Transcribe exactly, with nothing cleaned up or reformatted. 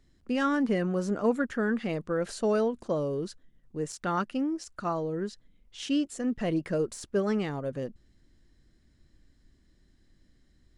Beyond him was an overturned hamper of soiled clothes, with stockings, collars, sheets, and petticoats spilling out of it.